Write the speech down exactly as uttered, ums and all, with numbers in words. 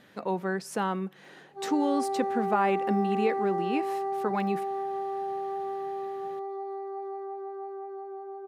over some tools to provide immediate relief for when you